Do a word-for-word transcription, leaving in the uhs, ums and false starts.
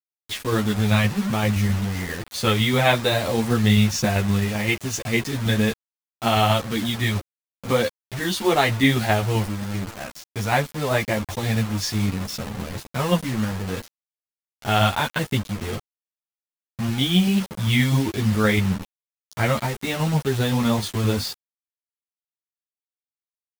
further than I did my junior year. So you have that over me, sadly. I hate to I hate to admit it, uh, but you do. But here's what I do have over you, because I feel like I planted the seed in some ways. I don't know if you remember this. Uh, I, I think you do. Me, you, and Graydon. I don't. I, I don't know if there's anyone else with us.